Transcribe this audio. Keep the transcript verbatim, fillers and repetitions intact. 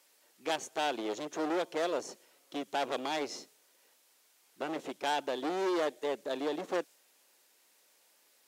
gastar ali. A gente olhou aquelas que estava mais danificada ali, ali, ali foi